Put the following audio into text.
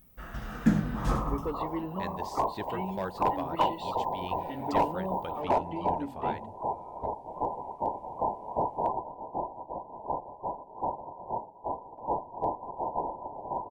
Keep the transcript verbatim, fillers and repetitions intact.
and the different parts of the body, each being different but being unified.